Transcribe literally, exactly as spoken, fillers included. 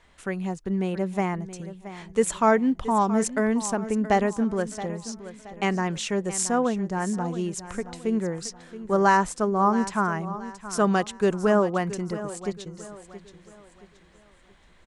Suffering has been made of vanity. This hardened palm has earned something better than blisters, and I'm sure the sewing done by these pricked fingers will last a long time. So much goodwill went into the stitches.